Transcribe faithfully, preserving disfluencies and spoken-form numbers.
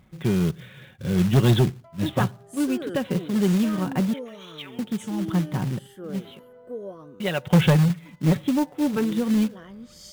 que, euh, du réseau, n'est-ce pas ? Oui, oui, tout à fait. Ce sont des livres à disposition qui sont empruntables, bien sûr. Et à la prochaine. Merci beaucoup, bonne journée.